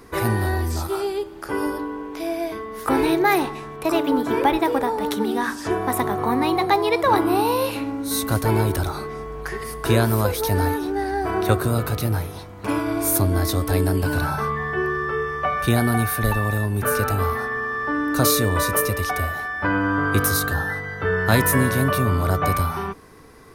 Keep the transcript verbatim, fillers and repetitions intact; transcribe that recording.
変な女。ごねんまえテレビに引っ張りだこだった君がまさかこんな田舎にいるとはね。仕方ないだろ。ピアノは弾けない、曲は書けない、そんな状態なんだから。ピアノに触れる俺を見つけては歌詞を押し付けてきて、いつしかあいつに元気をもらってた。